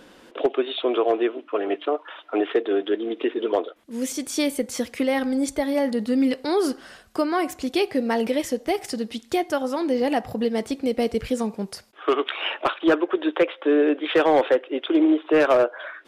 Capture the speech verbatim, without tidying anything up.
Proposition de rendez-vous pour les médecins, on essaie de, de limiter ces demandes. Vous citiez cette circulaire ministérielle de deux mille onze. Comment expliquer que malgré ce texte, depuis quatorze ans déjà, la problématique n'ait pas été prise en compte ? Parce qu'il y a beaucoup de textes différents en fait, et tous les ministères euh,